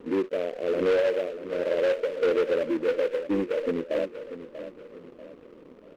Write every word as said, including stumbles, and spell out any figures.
invita a la nueva, la nueva raza de la biblioteca química, química, química.